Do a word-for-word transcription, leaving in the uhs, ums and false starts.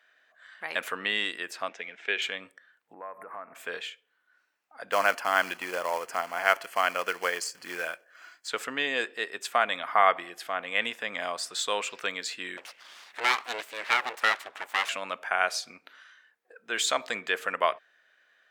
Right. And for me, it's hunting and fishing. Love to hunt and fish. I don't have time to do that all the time. I have to find other ways to do that. So for me, it, it's finding a hobby. It's finding anything else. The social thing is huge. And if you haven't talked to a professional in the past, and there's something different about